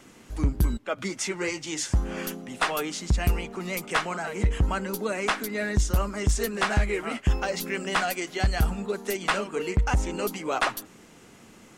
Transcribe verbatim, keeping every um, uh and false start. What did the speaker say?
Boom boom kabiti rages before you shine ring kunyenke monage manu boy kunyere so me sim the nageri ice cream the nage janya hum go tell you no go lick as you no be wa